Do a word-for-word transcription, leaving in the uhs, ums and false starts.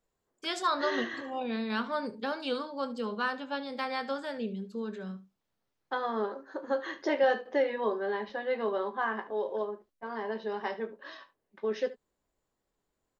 街上都没多人，然后然后你路过酒吧，就发现大家都在里面坐着。嗯，这个对于我们来说，这个文化，我我刚来的时候还是不是